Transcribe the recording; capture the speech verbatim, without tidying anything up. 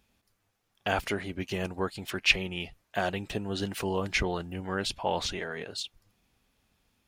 After he began working for Cheney, Addington was influential in numerous policy areas.